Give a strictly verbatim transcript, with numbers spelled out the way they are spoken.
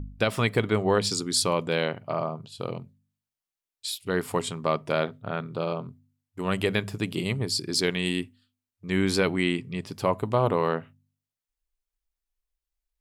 definitely could have been worse, as we saw there. Um, so just very fortunate about that. And um, you want to get into the game? Is is there any news that we need to talk about, or?